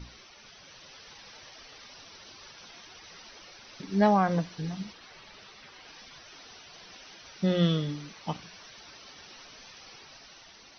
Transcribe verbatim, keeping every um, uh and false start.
Ne var mesela? Hmm.